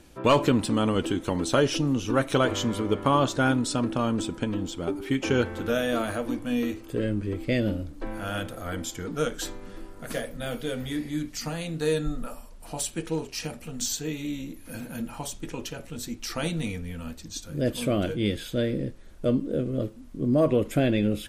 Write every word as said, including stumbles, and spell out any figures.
Welcome to Manawatu Conversations, recollections of the past and sometimes opinions about the future. Today I have with me Derm Buchanan. And I'm Stuart Burks. Okay, now Derm, you, you trained in hospital chaplaincy and, and hospital chaplaincy training in the United States. That's right, yes. They, um, a model of training was